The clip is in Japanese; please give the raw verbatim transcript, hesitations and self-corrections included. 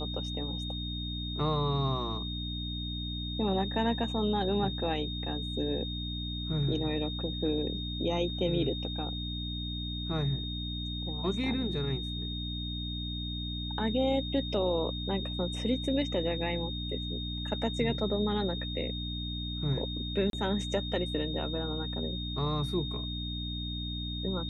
ろうとしてました。ああ。でもなかなかそんなうまくはいかず、はいはい、いろいろ工夫、焼いてみるとか、はいはい。揚げるんじゃないんですね。揚げると、なんかそのすりつぶしたじゃがいもってその形がとどまらなくて、はい、こう分散しちゃったりするんで、油の中で。ああ、そうか。うまく